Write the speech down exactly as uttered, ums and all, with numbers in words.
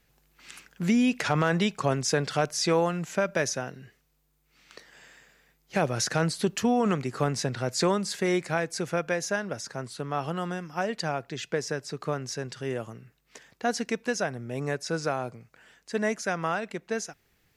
Wie kann man die Konzentration verbessern? Ja, was kannst du tun, um die Konzentrationsfähigkeit zu verbessern? Was kannst du machen, um im Alltag dich besser zu konzentrieren? Dazu gibt es eine Menge zu sagen. Zunächst einmal gibt es